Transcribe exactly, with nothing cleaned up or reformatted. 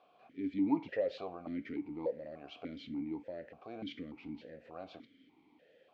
If you want to try silver nitrate development on your specimen, you'll find complete instructions and forensics.